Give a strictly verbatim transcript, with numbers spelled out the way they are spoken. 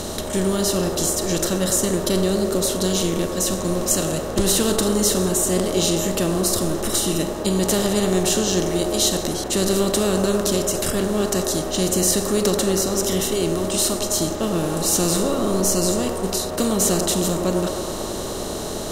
Plus loin sur la piste, je traversais le canyon quand soudain j'ai eu l'impression qu'on m'observait. Je me suis retournée sur ma selle et j'ai vu qu'un monstre me poursuivait. Il m'est arrivé la même chose, je lui ai échappé. Tu as devant toi un homme qui a été cruellement attaqué. J'ai été secouée dans tous les sens, griffée et mordue sans pitié. Oh, euh, ça se voit, hein, ça se voit, écoute. Comment ça, tu ne vois pas de marque ?